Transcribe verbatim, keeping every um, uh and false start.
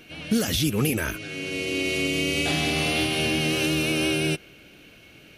La Gironina.